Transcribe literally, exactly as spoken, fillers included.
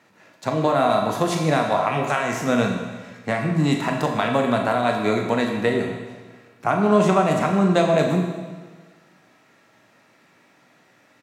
정보나 뭐 소식이나 뭐 아무거나 있으면은 그냥 힘든지 단톡 말머리만 달아가지고 여기 보내주면 돼요. 단문 오십 원에 장문 백 원에 문